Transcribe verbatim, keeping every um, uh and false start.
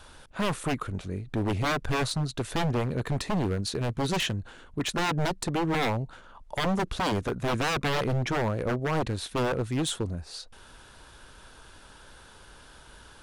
How frequently do we hear persons defending a continuance in a position which they admit to be wrong, on the plea that they thereby enjoy a wider sphere of usefulness?